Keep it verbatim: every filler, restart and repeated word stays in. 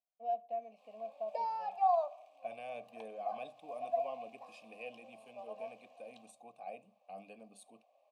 بقى بتعمل الكريمه بتاعته ازاي؟ انا عملته. انا طبعا ما جبتش اللي هي الليدي فينجر دي، انا جبت اي بسكوت عادي، عندنا بسكوت